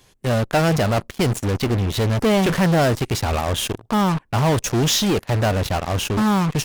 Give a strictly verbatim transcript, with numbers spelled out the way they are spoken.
呃，刚刚讲到骗子的这个女生呢，对，就看到了这个小老鼠，哦，然后厨师也看到了小老鼠，哦，就